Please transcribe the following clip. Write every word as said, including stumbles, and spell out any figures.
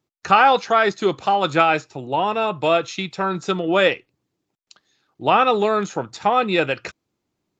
Kyle tries to apologize to Lana, but she turns him away. Lana learns from Tanya that